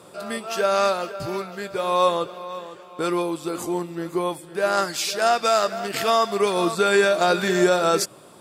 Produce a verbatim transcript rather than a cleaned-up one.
میکرد پول میداد به روزه خون میگفت ده شبم میخوام روزه علی است.